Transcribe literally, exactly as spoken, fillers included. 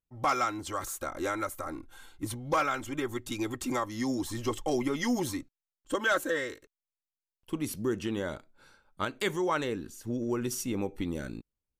balance, Rasta. You understand? It's balance with everything. Everything have use. It's just how you use it. So me I say to this brethren here and everyone else who hold the same opinion,